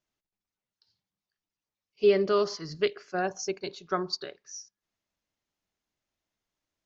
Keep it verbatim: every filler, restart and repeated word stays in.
He endorses Vic Firth signature drumsticks.